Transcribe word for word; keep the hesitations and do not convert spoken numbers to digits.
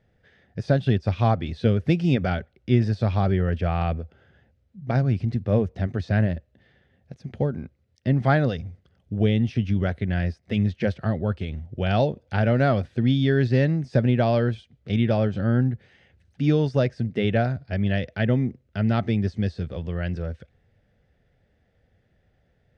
essentially it's a hobby. So thinking about, is this a hobby or a job? By the way, you can do both, ten percent it. That's important. And finally, when should you recognize things just aren't working? Well, I don't know. Three years in, seventy dollars, eighty dollars earned feels like some data. I mean, I, I don't, I'm not being dismissive of Lorenzo. If